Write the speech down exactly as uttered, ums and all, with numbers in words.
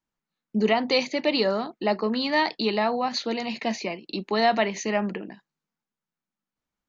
Durante este período, la comida y el agua suelen escasear y puede aparecer hambruna.